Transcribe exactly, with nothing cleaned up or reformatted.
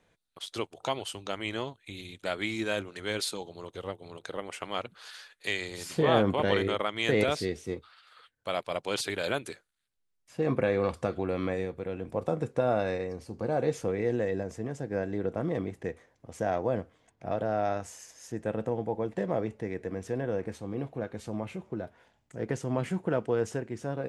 nosotros buscamos un camino y la vida, el universo, como lo querra- como lo querramos llamar, eh, nos va, nos va Siempre poniendo hay, sí, herramientas sí, sí. para, para poder seguir adelante. Siempre hay un obstáculo en medio, pero lo importante está en superar eso y es la, la enseñanza que da el libro también, ¿viste? O sea, bueno, ahora si te retomo un poco el tema, ¿viste? Que te mencioné lo de que son minúsculas, que son mayúsculas. El que son mayúsculas puede ser quizás